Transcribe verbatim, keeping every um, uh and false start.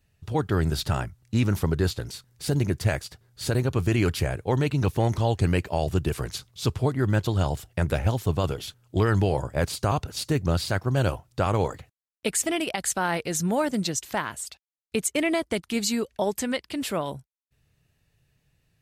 Report during this time, even from a distance. Sending a text, setting up a video chat, or making a phone call can make all the difference. Support your mental health and the health of others. Learn more at stop stigma sacramento dot org. Xfinity X Fi is more than just fast. It's internet that gives you ultimate control.